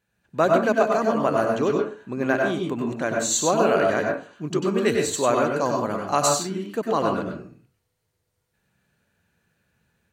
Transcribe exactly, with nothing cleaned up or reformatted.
Bagi mendapat maklumat lanjut mengenai pemungutan suara rakyat untuk memilih suara kaum orang asli ke Parlimen.